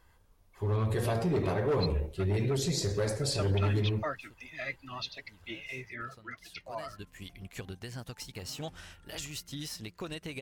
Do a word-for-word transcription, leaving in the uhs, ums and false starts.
Furono anche fatti dei paragoni, chiedendosi se questa sarebbe divenuta. Depuis une cure de désintoxication, la justice les connaît également.